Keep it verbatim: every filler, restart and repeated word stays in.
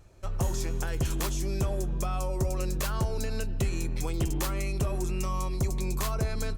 Ocean, ay, what you know about rolling down in the deep? When your brain goes numb, you can call that mental.